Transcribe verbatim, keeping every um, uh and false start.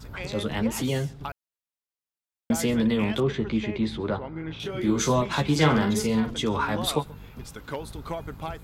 叫做 M C N。M C N 的内容都是低质低俗的，比如说 Papi 酱的 M C N 就还不错。